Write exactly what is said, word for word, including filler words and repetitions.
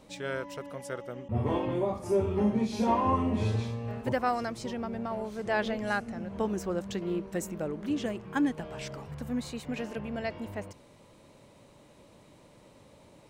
Przed koncertem. Na wolnej ławce lubię siąść. Wydawało nam się, że mamy mało wydarzeń latem. Pomysłodawczyni festiwalu Bliżej, Aneta Paszko. To wymyśliliśmy, że zrobimy letni festiwal.